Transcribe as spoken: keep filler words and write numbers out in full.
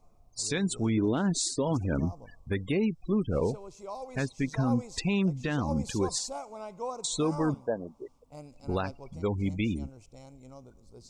Since we last saw him, the gay Pluto has become tamed down to a sober Benedict, black though he be.